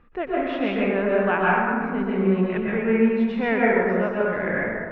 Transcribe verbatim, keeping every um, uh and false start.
Doctor Shango laughed continually, and bringing his chair close up to her.